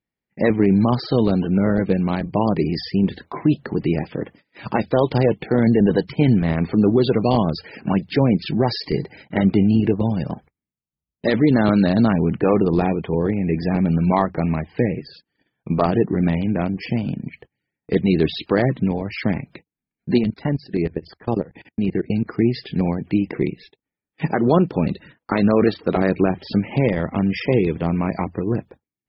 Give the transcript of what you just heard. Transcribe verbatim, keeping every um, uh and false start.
Every muscle and nerve in my body seemed to creak with the effort. I felt I had turned into the Tin Man from The Wizard of Oz, my joints rusted and in need of oil. Every now and then I would go to the lavatory and examine the mark on my face, but it remained unchanged. It neither spread nor shrank. The intensity of its color neither increased nor decreased. At one point I noticed that I had left some hair unshaved on my upper lip.